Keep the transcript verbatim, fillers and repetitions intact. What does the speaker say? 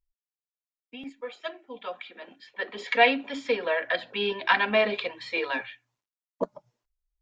These were simple documents that described the sailor as being an American sailor.